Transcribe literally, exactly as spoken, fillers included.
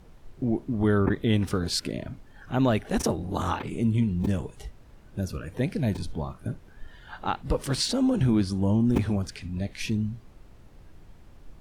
we're in for a scam. I'm like, that's a lie, and you know it. That's what I think, and I just block them. Uh, but for someone who is lonely, who wants connection,